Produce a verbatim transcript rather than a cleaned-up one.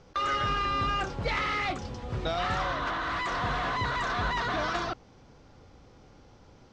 I'm dead! No!